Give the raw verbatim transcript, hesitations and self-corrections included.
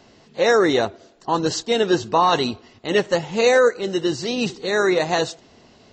area on the skin of his body, and if the hair in the diseased area has